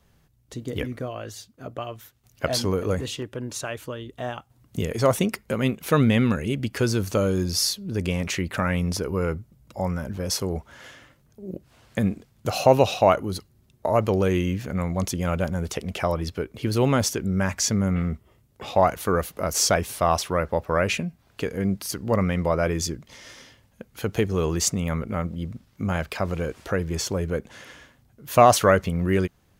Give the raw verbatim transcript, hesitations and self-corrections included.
to get yep. you guys above Absolutely. And the ship and safely out. Yeah, so I think, I mean, from memory, because of those, the gantry cranes that were on that vessel, and the hover height was, I believe, and once again, I don't know the technicalities, but he was almost at maximum height for a, a safe fast rope operation. And what I mean by that is, it, for people who are listening, I'm, you may have covered it previously, but fast roping really